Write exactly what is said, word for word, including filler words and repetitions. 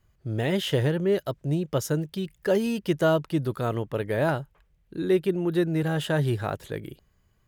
मैं शहर में अपनी पसंद की कई किताब की दुकानों पर गया लेकिन मुझे निराशा ही हाथ लगी।